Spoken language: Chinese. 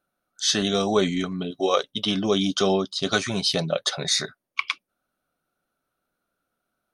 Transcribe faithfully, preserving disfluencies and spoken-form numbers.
是一个位于美国伊利诺伊州杰克逊县的城市。